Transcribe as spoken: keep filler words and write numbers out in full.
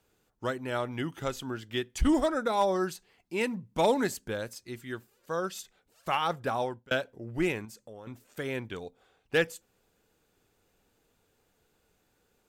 Right now, new customers get two hundred dollars in bonus bets if your first five dollar bet wins on FanDuel. That's